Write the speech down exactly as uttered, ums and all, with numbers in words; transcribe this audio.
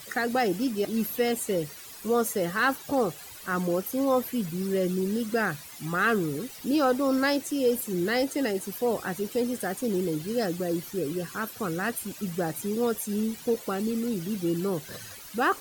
àṣekágbá ìdíje ìfẹsẹ̀wọnsẹ̀ AFCON àmọ́ tí wọ́n fìdí rẹmi nígbà márùn-ún. Ní ọdún nineteen eighty, nineteen ninety-four àti twenty thirteen ní Nàìjíríà gba ife ẹ̀yẹ AFCON láti ìgbà tí wọ́n ti ń kópa nínú ìdíje náà. Bákan